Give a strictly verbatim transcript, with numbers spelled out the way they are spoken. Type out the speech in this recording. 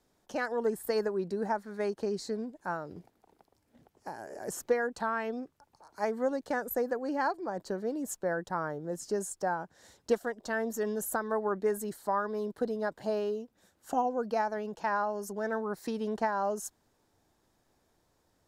can't really say that we do have a vacation. Um, uh, spare time, I really can't say that we have much of any spare time. It's just uh, different times. In the summer we're busy farming, putting up hay. Fall we're gathering cows. Winter we're feeding cows.